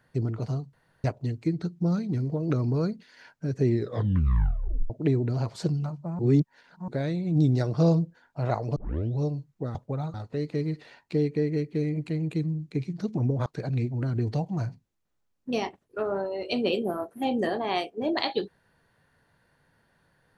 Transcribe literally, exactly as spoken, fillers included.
thì mình có thể nhập những kiến thức mới, những vấn đề mới. Ờ, thì, ờ, một điều để học sinh nó có uy cái nhìn nhận hơn, rộng hơn, rộng hơn và học qua đó là cái cái cái cái cái cái cái cái cái kiến thức mà môn học thì anh nghĩ cũng là điều tốt mà. Dạ, rồi em nghĩ nữa thêm nữa là nếu mà áp dụng